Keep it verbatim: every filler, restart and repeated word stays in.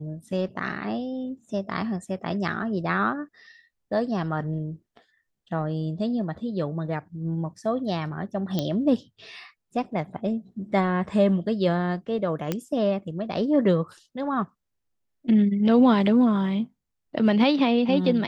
xe tải xe tải hoặc xe tải nhỏ gì đó tới nhà mình. Rồi thế nhưng mà thí dụ mà gặp một số nhà mà ở trong hẻm đi, chắc là phải ta thêm một cái giờ cái đồ đẩy xe thì mới đẩy vô được, đúng không? Ừ, đúng rồi đúng rồi. Mình thấy hay thấy trên Ừ. mạng